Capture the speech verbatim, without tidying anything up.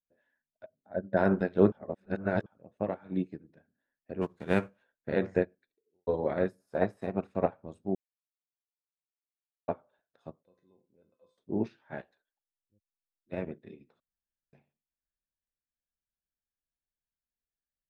أنت عندك لو أنت فرح فرح ليك أنت، حلو الكلام، في عيلتك وعايز عايز تعمل فرح مضبوط تخطط له ما ناقصلوش حاجة، نعمل إيه؟